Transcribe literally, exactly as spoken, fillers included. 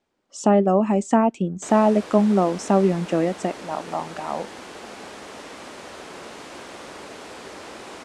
細佬喺沙田沙瀝公路收養左一隻流浪狗